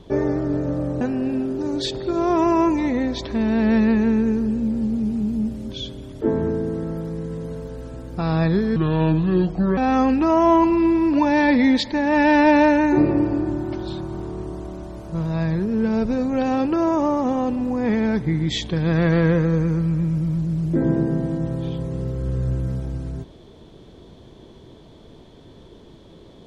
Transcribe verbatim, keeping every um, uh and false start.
And the strongest hands, I love the ground on where he stands. I love the ground on where he stands.